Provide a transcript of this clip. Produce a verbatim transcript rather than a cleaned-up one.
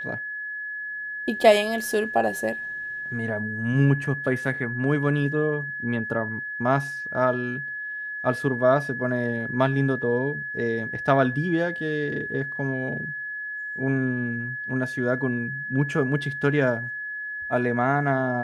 ¿verdad? ¿Y qué hay en el sur para hacer? Mira, muchos paisajes muy bonitos. Y mientras más al, al sur va, se pone más lindo todo. Eh, está Valdivia, que es como un- una ciudad con mucho, mucha historia alemana,